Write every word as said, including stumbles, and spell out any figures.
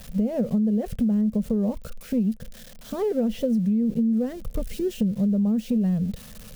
There, on the left bank of a rock creek, high rushes grew in rank profusion on the marshy land.